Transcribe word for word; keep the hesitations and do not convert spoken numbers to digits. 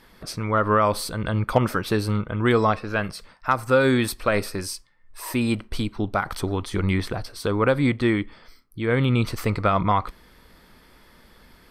and wherever else, and, and conferences and, and real life events, have those places feed people back towards your newsletter. So whatever you do, you only need to think about marketing